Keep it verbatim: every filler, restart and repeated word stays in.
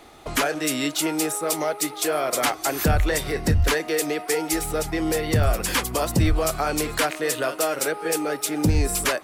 Blinde yichini samatichara Ankatle hiti trege ni pengi sati meyar Bastiva ani katle laga repe na chinisa